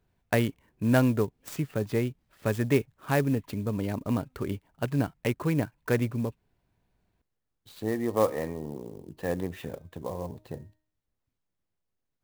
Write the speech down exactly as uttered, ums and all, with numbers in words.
ꯑꯩ ꯅꯪꯗꯣ ꯁꯤ ꯐꯖꯩ ꯐꯖꯗꯦ ꯍꯥꯏꯕꯅꯆꯤꯡꯕ ꯃꯌꯥꯝ ꯑꯃ ꯊꯣꯛꯏ ꯑꯗꯨꯅ ꯑꯩꯈꯣꯏꯅ ꯀꯔꯤꯒꯨꯝꯕ Säg vad en tävling kör, typ av och till.